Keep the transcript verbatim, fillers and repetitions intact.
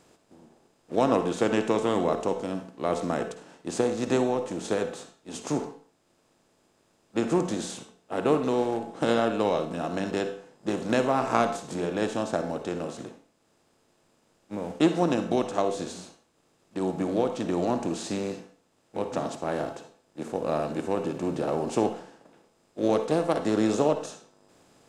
one of the senators, when we were talking last night, he said, Jide, what you said is true. The truth is, I don't know how the law has been amended, they've never had the election simultaneously. No. Even in both houses, they will be watching, they want to see what transpired before, uh, before they do their own. So whatever the result